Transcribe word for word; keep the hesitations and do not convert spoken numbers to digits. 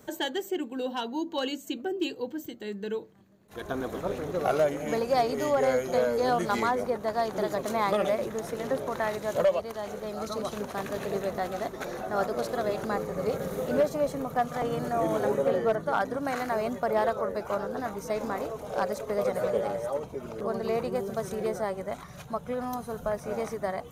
ಸದಸ್ಯರುಗಳು ಹಾಗೂ ಪೊಲೀಸ್ ಸಿಬ್ಬಂದಿ ಉಪಸ್ಥಿತರಿದ್ದರು. ಬೆಳಿಗ್ಗೆ ಐದೂವರೆ ಟೈಮ್ಗೆ ಅವ್ರು ನಮಾಜ್ಗೆ ಎದ್ದಾಗ ಈ ಥರ ಘಟನೆ ಆಗಿದೆ. ಇದು ಸಿಲಿಂಡರ್ ಸ್ಫೋಟ ಆಗಿದೆ ಅಥವಾ ಬೇರೆದಾಗಿದೆ ಇನ್ವೆಸ್ಟಿಗೇಷನ್ ಮುಖಾಂತರ ತಿಳಿಬೇಕಾಗಿದೆ. ನಾವು ಅದಕ್ಕೋಸ್ಕರ ವೆಯ್ಟ್ ಮಾಡ್ತಿದ್ವಿ. ಇನ್ವೆಸ್ಟಿಗೇಷನ್ ಮುಖಾಂತರ ಏನು ನಮ್ಗೆ ತಿಳಿ ಬರುತ್ತೋ ಅದ್ರ ಮೇಲೆ ನಾವು ಏನು ಪರಿಹಾರ ಕೊಡಬೇಕು ಅನ್ನೋದನ್ನ ನಾವು ಡಿಸೈಡ್ ಮಾಡಿ ಆದಷ್ಟು ಬೇಗ ಜನಗಳಿಗೆ ತಿಳಿಸ್ತೀವಿ. ಒಂದು ಲೇಡಿಗೆ ತುಂಬ ಸೀರಿಯಸ್ ಆಗಿದೆ, ಮಕ್ಕಳು ಸ್ವಲ್ಪ ಸೀರಿಯಸ್ ಇದ್ದಾರೆ.